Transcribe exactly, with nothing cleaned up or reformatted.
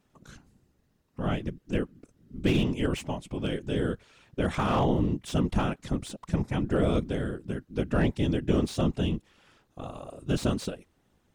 right? They're being irresponsible. They're they're they're high on some kind of some kind of drug. They're they're they're drinking. They're doing something uh, that's unsafe.